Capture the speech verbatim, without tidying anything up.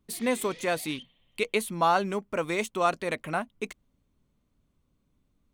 ਕਿਸ ਨੇ ਸੋਚਿਆ ਸੀ ਕਿ ਇਸ ਮਾਲ ਨੂੰ ਪ੍ਰਵੇਸ਼ ਦੁਆਰ 'ਤੇ ਰੱਖਣਾ ਇੱਕ